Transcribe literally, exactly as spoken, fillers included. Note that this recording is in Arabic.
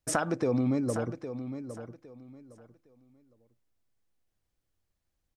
ساعات بتبقى مملة برضه.